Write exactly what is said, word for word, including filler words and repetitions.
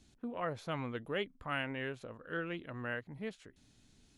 Who are some of the great pioneers of early American history?